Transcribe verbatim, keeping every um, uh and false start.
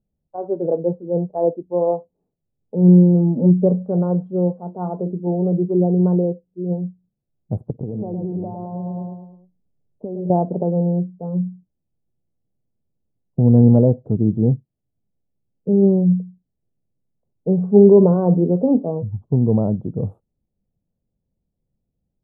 caso dovrebbe subentrare tipo un, un personaggio fatato, tipo uno di quegli animaletti Aspetta che che mi... aiuta, che aiuta la protagonista. Un animaletto, dici? Mm, un fungo magico, che ne so. Un fungo magico.